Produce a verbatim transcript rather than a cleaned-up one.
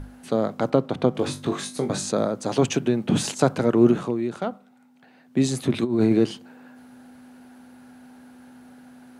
За гадаад дотоод бас төгссөн бас залуучуудын тусалцаатайгаар өөрийнхөө үеийнхаа бизнес төлөвлөгөө хийгээл